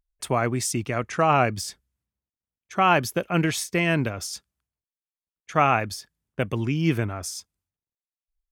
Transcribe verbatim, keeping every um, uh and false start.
That's why we seek out tribes. Tribes that understand us. Tribes that believe in us.